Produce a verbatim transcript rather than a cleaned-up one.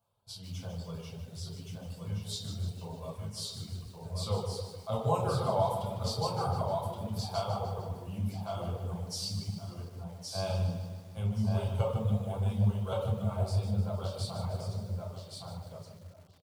S V translation, S V translation, and so I wonder how often, I wonder how often this happens. You have it when sleep at nights, and and we wake up in the morning, we recognizing that that was a sign of